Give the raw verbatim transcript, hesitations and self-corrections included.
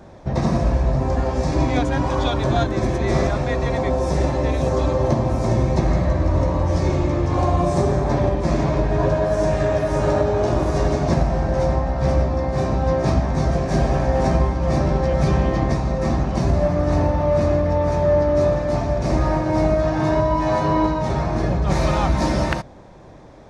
Io sette giorni fa dissi a me tienimi così, tieni un giorno.